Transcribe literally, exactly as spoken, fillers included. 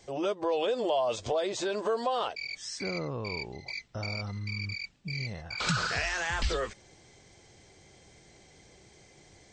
liberal in-laws place in Vermont. So, um, yeah. And after a